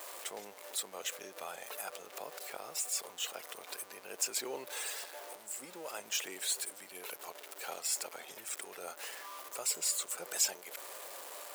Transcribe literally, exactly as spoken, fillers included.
Zum Beispiel bei Apple Podcasts und schreib dort in den Rezensionen, wie du einschläfst, wie dir der Podcast dabei hilft oder was es zu verbessern gibt.